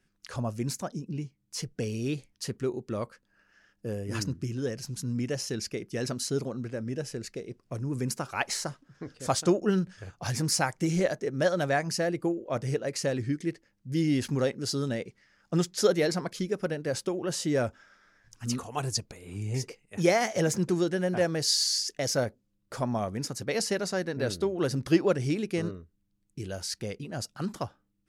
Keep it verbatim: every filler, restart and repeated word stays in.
kommer Venstre egentlig tilbage til Blå Blok? Jeg har sådan et billede af det som sådan et middagsselskab. De har alle sammen siddet rundt om det der middagsselskab, og nu er Venstre rejst sig okay. fra stolen, ja. og har ligesom sagt, det her, det, maden er hverken særlig god, og det er heller ikke særlig hyggeligt. Vi smutter ind ved siden af. Og nu sidder de alle sammen og kigger på den der stol og siger... Og de kommer der tilbage, ikke? Ja, ja eller sådan, du ved, den, den ja. der med... Altså, kommer Venstre tilbage og sætter sig i den der mm. stol, og sådan driver det hele igen? Mm. Eller skal en af os andre